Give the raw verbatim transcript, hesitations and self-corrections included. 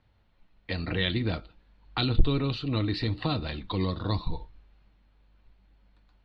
En realidad, a los toros no les enfada el color rojo.